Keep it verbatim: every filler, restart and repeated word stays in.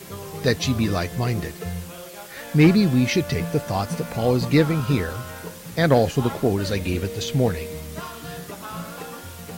that ye be like-minded. Maybe we should take the thoughts that Paul is giving here, and also the quote as I gave it this morning,